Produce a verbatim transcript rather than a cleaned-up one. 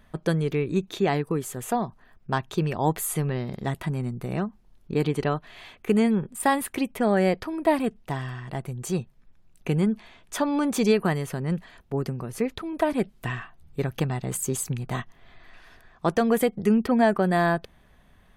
어떤 일을 익히 알고 있어서 막힘이 없음을 나타내는데요. 예를 들어 그는 산스크리트어에 통달했다라든지 그는 천문지리에 관해서는 모든 것을 통달했다 이렇게 말할 수 있습니다. 어떤 것에 능통하거나